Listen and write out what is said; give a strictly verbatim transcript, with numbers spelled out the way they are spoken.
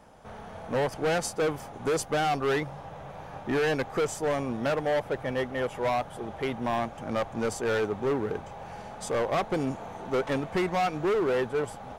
Northwest of this boundary, you're in the crystalline, metamorphic, and igneous rocks of the Piedmont, and up in this area, the Blue Ridge. So up in the, in the Piedmont and Blue Ridge, there's